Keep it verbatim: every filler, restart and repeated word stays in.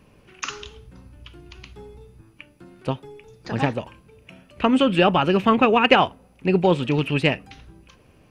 走，往下走。他们说只要把这个方块挖掉，那个 boss 就会出现。